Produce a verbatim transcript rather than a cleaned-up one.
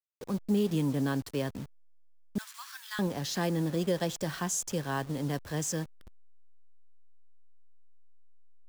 und Medien genannt werden. Noch wochenlang erscheinen regelrechte Hasstiraden in der Presse,